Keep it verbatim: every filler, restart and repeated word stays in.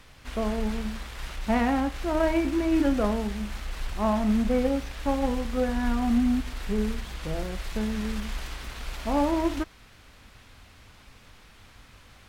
soul hath laid me low on this cold ground to suffer. Oh,